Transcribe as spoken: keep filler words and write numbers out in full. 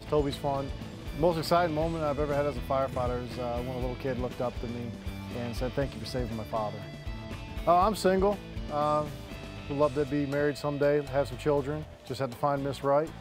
Toby's fun. The most exciting moment I've ever had as a firefighter is uh, when a little kid looked up to me and said, "Thank you for saving my father." Uh, I'm single. Uh, would love to be married someday, have some children. Just have to find Miss Right.